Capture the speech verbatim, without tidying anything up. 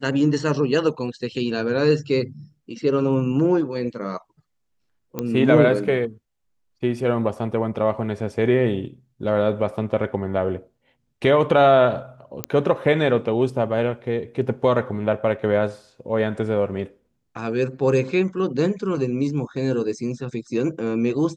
está bien desarrollado con C G I. La verdad es que hicieron un muy buen trabajo. Un Sí, la muy verdad es buen que sí hicieron bastante buen trabajo en esa serie y la verdad es bastante recomendable. ¿Qué otra, qué otro género te gusta? A ver, ¿qué, qué te puedo recomendar para que veas hoy antes de dormir? A ver, por ejemplo, dentro del mismo género de ciencia ficción, eh, me gusta